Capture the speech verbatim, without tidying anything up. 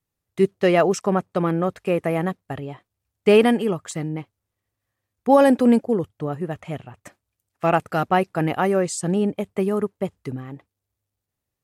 Tyttöjä uskomattoman notkeita ja näppäriä. Teidän iloksenne. Puolen tunnin kuluttua, hyvät herrat. Varatkaa paikkanne ajoissa niin, ette joudu pettymään.